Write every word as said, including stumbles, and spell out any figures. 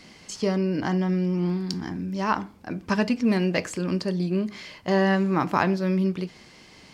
hier einem ja, Paradigmenwechsel unterliegen, äh, vor allem so im Hinblick